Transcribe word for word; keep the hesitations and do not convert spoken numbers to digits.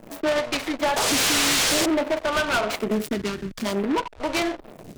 görev yapacak kişiyi nefes alamıyormuş gibi hissediyordum kendimi. Bugün